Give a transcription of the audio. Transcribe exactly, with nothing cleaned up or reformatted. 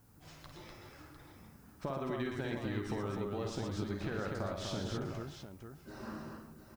Father, we do thank you for the blessings of the Caritas Center.